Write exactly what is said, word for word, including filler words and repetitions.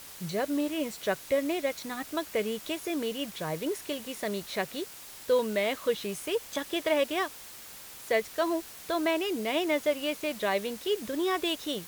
जब मेरे इंस्ट्रक्टर ने रचनात्मक तरीके से मेरी ड्राइविंग स्किल की समीक्षा की तो मैं खुशी से चकित रह गया। सच कहूँ तो मैंने नए नज़रिए से ड्राइविंग की दुनिया देखी।